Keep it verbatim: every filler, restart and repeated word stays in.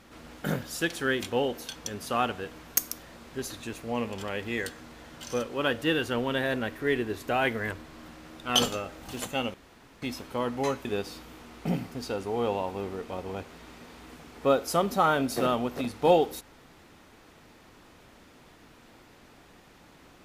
six or eight bolts inside of it. This is just one of them right here. But what I did is I went ahead and I created this diagram out of a just kind of a piece of cardboard. This this has oil all over it, by the way. But sometimes um, with these bolts,